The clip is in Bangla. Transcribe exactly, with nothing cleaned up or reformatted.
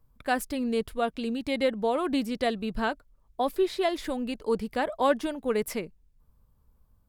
ব্রডকাস্টিং নেটওয়ার্ক লিমিটেডের বড় ডিজিটাল বিভাগ, অফিসিয়াল সঙ্গীত অধিকার অর্জন করেছে।